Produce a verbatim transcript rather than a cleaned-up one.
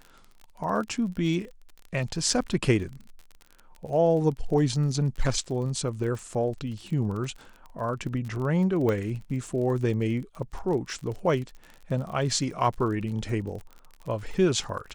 are to be antisepticated. All the poisons and pestilence of their faulty humors are to be drained away before they may approach the white and icy operating table of his heart.